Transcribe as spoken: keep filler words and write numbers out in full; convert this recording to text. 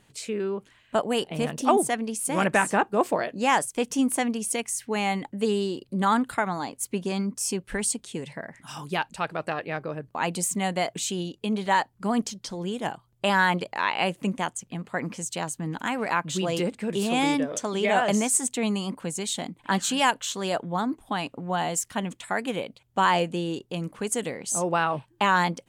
to... But wait, and, fifteen seventy-six. Oh, you want to back up? Go for it. Yes, fifteen seventy-six, when the non-Carmelites begin to persecute her. Oh, yeah. Talk about that. Yeah, go ahead. I just know that she ended up going to Toledo. And I, I think that's important because Jasmine and I were actually we did go to in Toledo. Toledo yes. And this is during the Inquisition. And she actually at one point was kind of targeted by the inquisitors. Oh, wow. And